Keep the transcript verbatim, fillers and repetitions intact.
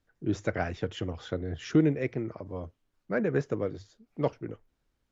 Österreich hat schon auch seine schönen Ecken, aber nein, der Westerwald ist noch schöner.